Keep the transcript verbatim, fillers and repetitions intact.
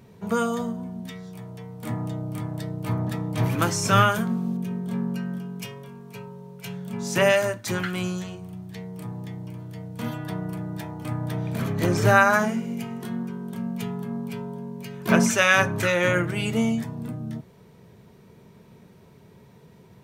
My son said to me as I I sat there reading